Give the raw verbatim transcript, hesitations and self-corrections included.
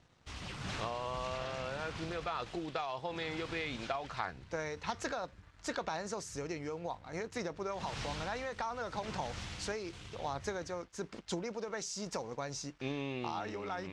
哦，他就没有办法顾到，后面又被引刀砍。对他这个这个百分之十死有点冤枉啊，因为自己的部队都跑光了。那因为刚刚那个空投，所以哇，这个就是主力部队被吸走的关系。嗯，啊，又来。